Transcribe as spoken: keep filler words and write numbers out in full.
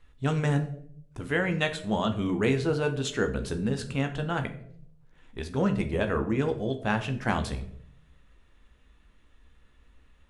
Young men, the very next one who raises a disturbance in this camp tonight is going to get a real old-fashioned trouncing.